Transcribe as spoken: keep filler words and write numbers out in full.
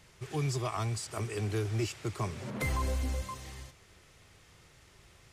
unsere Angst am Ende nicht bekommen.